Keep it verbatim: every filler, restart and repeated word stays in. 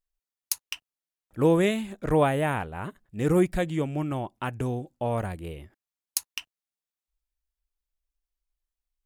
Rũĩ rwa Yala nĩ rũikagio mũno andũ orage.